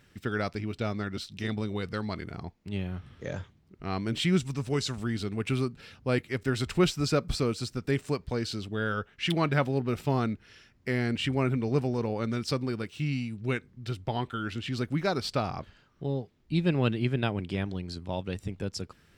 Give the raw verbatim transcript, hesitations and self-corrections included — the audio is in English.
you figured out that he was down there just gambling away their money now. Yeah. Yeah. Um, and she was the voice of reason, which was a, like, if there's a twist to this episode, it's just that they flip places where she wanted to have a little bit of fun and she wanted him to live a little. And then suddenly, like, he went just bonkers and she's like, we got to stop. Well, even when, even not when gambling's involved, I think that's a